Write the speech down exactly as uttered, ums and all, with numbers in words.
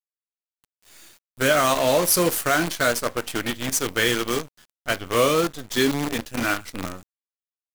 There are also franchise opportunities available at World Gym International.